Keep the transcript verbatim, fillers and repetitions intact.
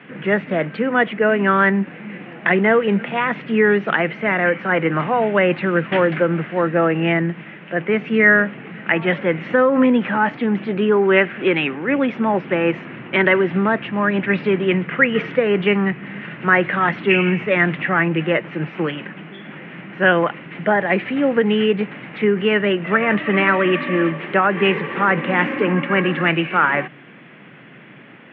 just had too much going on. I know in past years I've sat outside in the hallway to record them before going in, but this year I just had so many costumes to deal with in a really small space, and I was much more interested in pre-staging my costumes and trying to get some sleep. So, but I feel the need to give a grand finale to Dog Days of Podcasting twenty twenty-five.